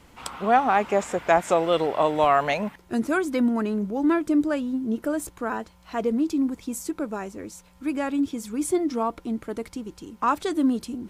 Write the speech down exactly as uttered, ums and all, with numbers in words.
Well, I guess that that's a little alarming. On Thursday morning, Walmart employee Nicholas Pratt had a meeting with his supervisors regarding his recent drop in productivity. After the meeting,